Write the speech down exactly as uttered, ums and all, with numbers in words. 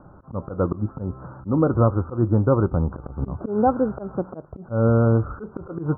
no, pedagogicznej numer dwa w Rzeszowie. Dzień dobry Pani Katarzyno. Dzień dobry, witam serdecznie. E, wszyscy sobie